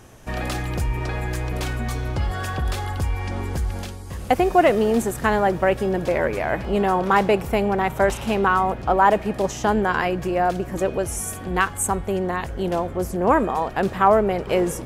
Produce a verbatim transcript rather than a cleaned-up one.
I think what it means is kind of like breaking the barrier. You know, my big thing when I first came out, a lot of people shunned the idea because it was not something that, you know, was normal. Empowerment is